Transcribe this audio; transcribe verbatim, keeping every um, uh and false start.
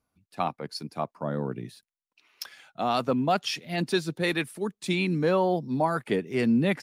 topics and top priorities. Uh, the much anticipated fourteen mil market in Nixon